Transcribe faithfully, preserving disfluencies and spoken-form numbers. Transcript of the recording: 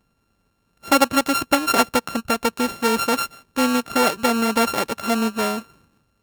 For the participants of the competitive races, they may collect their medals at the carnival.